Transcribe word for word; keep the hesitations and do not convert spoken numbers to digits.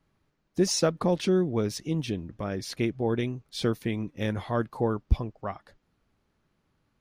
This subculture was engined by skateboarding, surfing, and hardcore punk rock.